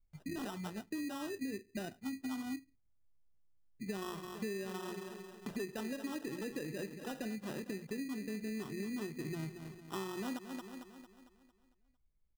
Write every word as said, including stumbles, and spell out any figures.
dừa mà nó tương đối được đợt không ngon. Giờ thì thì trong lúc nói chuyện với chị thì có tranh thể từng tiếng thông tin trên mạng nếu mà chị nào nó đó